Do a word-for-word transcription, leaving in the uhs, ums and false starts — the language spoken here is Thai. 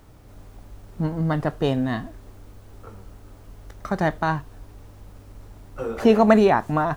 มันจะเป็นอ่ะเข้าใจป่ะพี่ก็ไม่ได้อยากมา